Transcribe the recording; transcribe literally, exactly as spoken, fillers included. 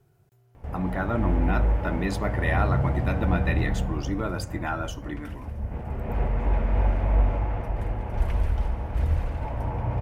Amb cada nounat també es va crear la quantitat de matèria explosiva destinada a suprimir-lo.